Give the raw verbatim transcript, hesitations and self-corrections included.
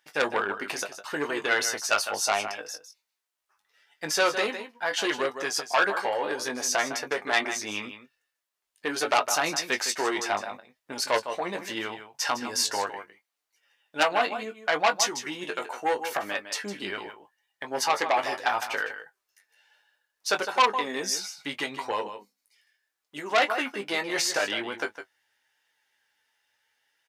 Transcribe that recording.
their word because clearly they're a successful scientist. And so they actually wrote this article. It was in a scientific magazine. It was about scientific storytelling. It was called Point of View, Tell Me a Story. And I want you, I want to read a quote from it to you, and we'll talk about it after. So the quote is, begin quote, "You likely began your study with a